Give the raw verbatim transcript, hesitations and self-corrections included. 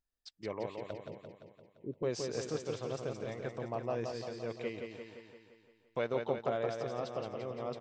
biológico. Y pues estas personas tendrían que tomar la decisión de, ok, puedo comprar esto nada más para mí o nada más